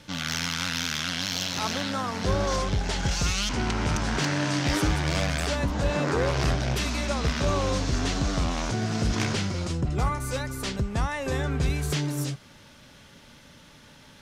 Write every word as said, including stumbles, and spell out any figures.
I've been on the road. Sex, baby, take it on the road. Long sex on the